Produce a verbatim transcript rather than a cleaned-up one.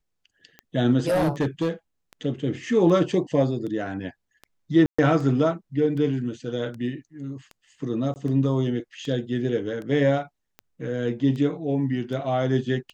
Yani mesela Yok. Antep'te tabii tabii şu olay çok fazladır yani. Yemeği hazırlar, gönderir mesela bir e, fırına. Fırında o yemek pişer gelir eve veya e, gece on birde ailecek